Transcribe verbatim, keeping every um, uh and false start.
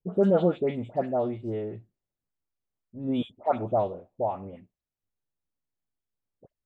真的会给你看到一些你看不到的画面。